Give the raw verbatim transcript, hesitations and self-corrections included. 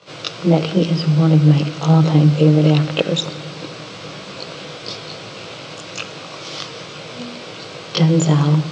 that he is one of my all-time favorite actors. Denzel